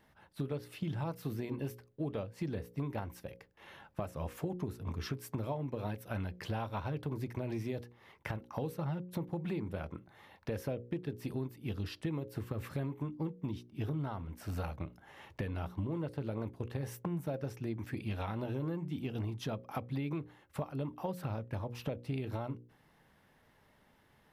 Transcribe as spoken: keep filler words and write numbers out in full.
sodass viel Haar zu sehen ist, oder sie lässt ihn ganz weg. Was auf Fotos im geschützten Raum bereits eine klare Haltung signalisiert, kann außerhalb zum Problem werden. Deshalb bittet sie uns, ihre Stimme zu verfremden und nicht ihren Namen zu sagen. Denn nach monatelangen Protesten sei das Leben für Iranerinnen, die ihren Hijab ablegen, vor allem außerhalb der Hauptstadt Teheran,